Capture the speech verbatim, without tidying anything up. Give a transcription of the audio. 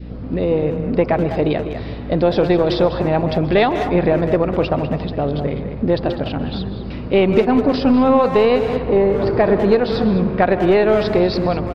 de, de carnicería. Entonces os digo, eso genera mucho empleo y realmente bueno, pues estamos necesitados de, de estas personas. Eh, empieza un curso nuevo de eh, carretilleros, carretilleros, que es bueno,